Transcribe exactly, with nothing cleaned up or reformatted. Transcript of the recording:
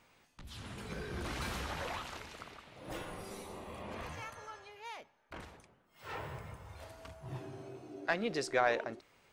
I need this guy.